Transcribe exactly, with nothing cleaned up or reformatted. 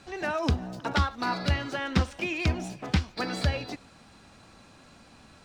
You know about my plans and my schemes when I say to